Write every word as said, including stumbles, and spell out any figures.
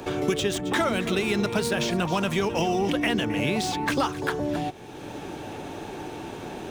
which is currently in the possession of one of your old enemies, Cluck.